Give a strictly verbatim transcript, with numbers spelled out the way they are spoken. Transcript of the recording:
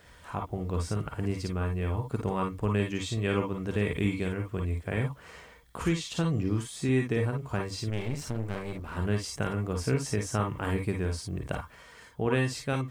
다 본 것은 아니지만요. 그동안 보내주신 여러분들의 의견을 보니까요. 크리스천 뉴스에 대한 관심이 상당히 많으시다는 것을 새삼 알게 되었습니다. 오랜 시간